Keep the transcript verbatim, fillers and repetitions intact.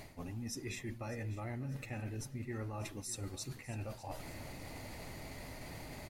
Warning is issued by Environment Canada's Meteorological Service of Canada Office.